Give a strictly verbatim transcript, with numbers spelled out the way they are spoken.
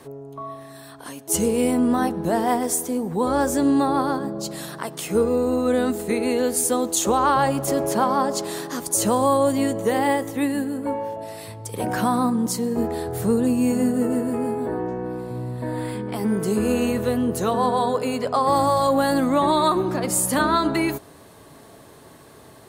I did my best, it wasn't much. I couldn't feel, so try to touch. I've told you that truth didn't come to fool you. And even though it all went wrong, I've stand before